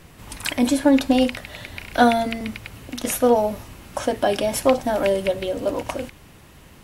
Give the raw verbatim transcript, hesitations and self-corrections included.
I just wanted to make um, this little clip, I guess. Well, it's not really going to be a little clip.